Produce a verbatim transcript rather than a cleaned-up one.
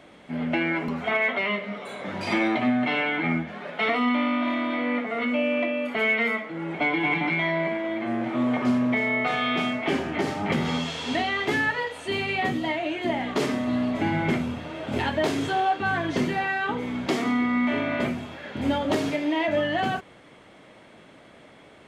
No, they can never love.